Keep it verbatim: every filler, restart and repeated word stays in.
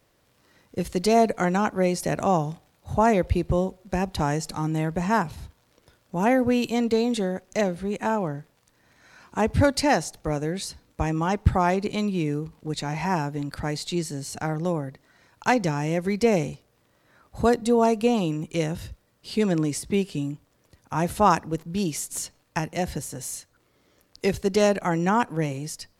If the dead are not raised at all, why are people baptized on their behalf? Why are we in danger every hour? I protest, brothers, by my pride in you, which I have in Christ Jesus our Lord. I die every day. What do I gain if, humanly speaking, I fought with beasts at Ephesus? If the dead are not raised,